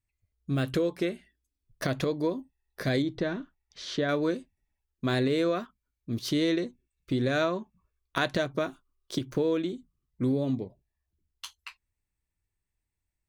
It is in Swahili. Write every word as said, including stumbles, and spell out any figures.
Matoke, katogo, kaita, shawe, malewa, mchele, pilao, atapa, kipoli, luombo.